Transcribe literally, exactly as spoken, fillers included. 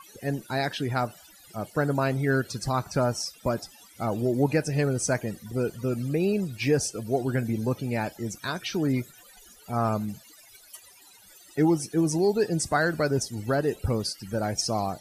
and I actually have a friend of mine here to talk to us, but uh, we'll, we'll get to him in a second. The, the main gist of what we're going to be looking at is actually, um, it was, it was a little bit inspired by this Reddit post that I saw,